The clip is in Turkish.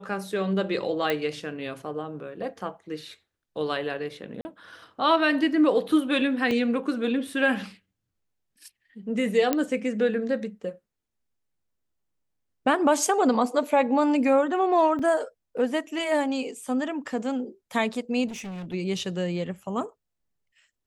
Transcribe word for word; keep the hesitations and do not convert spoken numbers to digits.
lokasyonda bir olay yaşanıyor falan böyle. Tatlış olaylar yaşanıyor. Aa ben dedim otuz bölüm, hani yirmi dokuz bölüm sürer dizi ama sekiz bölümde bitti. Ben başlamadım. Aslında fragmanını gördüm ama orada özetle hani sanırım kadın terk etmeyi düşünüyordu yaşadığı yeri falan.